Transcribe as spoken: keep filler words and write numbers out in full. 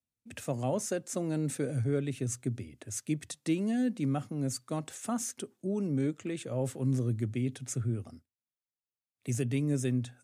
Mit Voraussetzungen für erhörliches Gebet. Es gibt Dinge, die machen es Gott fast unmöglich, auf unsere Gebete zu hören. Diese Dinge sind